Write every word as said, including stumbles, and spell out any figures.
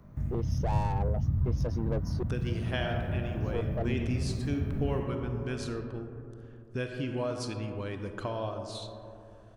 stessa, la stessa situazione. That he had anyway made these two poor women miserable, that he was anyway the cause.